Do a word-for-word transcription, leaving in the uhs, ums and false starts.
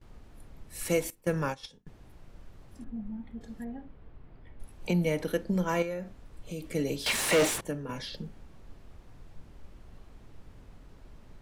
Feste Maschen. In der dritten Reihe häkele ich feste Maschen.